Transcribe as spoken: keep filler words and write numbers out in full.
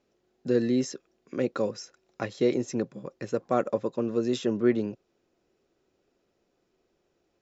The least macaws are here in Singapore as a part of a conservation breeding